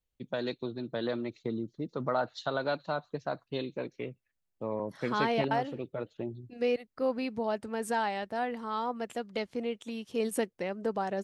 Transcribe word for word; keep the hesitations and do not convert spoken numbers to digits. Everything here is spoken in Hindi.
कि पहले कुछ दिन पहले हमने खेली थी, तो बड़ा अच्छा लगा था आपके साथ खेल करके। तो फिर से हाँ खेलना यार, शुरू करते हैं। मेरे को भी बहुत मजा आया था। और हाँ मतलब डेफिनेटली खेल सकते हैं हम दोबारा